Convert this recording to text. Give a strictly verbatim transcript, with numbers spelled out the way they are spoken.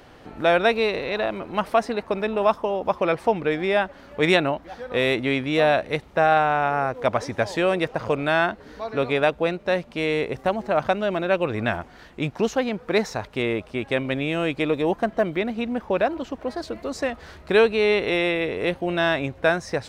La verdad que era más fácil esconderlo bajo, bajo la alfombra. Hoy día, hoy día no. Eh, y hoy día esta capacitación y esta jornada lo que da cuenta es que estamos trabajando de manera coordinada. Incluso hay empresas que, que, que han venido y que lo que buscan también es ir mejorando sus procesos. Entonces creo que eh, es una instancia